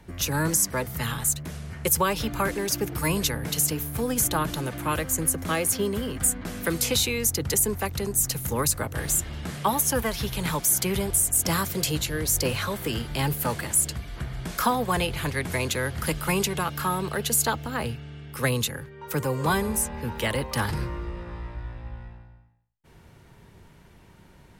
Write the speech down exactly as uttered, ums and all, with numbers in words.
germs spread fast. It's why he partners with Grainger to stay fully stocked on the products and supplies he needs, from tissues to disinfectants to floor scrubbers. Also that he can help students, staff, and teachers stay healthy and focused. Call one eight hundred Grainger, click Grainger dot com, or just stop by. Grainger, for the ones who get it done.